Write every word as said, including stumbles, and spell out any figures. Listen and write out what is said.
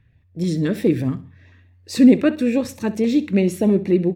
dix-neuf et vingt. Ce n'est pas toujours stratégique, mais ça me plaît beaucoup.